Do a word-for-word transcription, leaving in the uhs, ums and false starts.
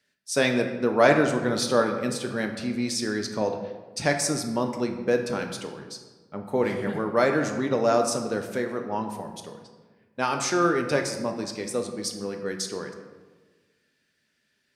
saying that the writers were going to start an Instagram T V series called Texas Monthly Bedtime Stories. I'm quoting here, where writers read aloud some of their favorite long-form stories. Now, I'm sure in Texas Monthly's case, those will be some really great stories.